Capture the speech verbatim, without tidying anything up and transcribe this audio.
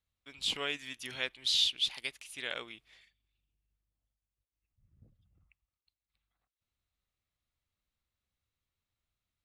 من شوية فيديوهات، مش مش حاجات كتيرة قوي.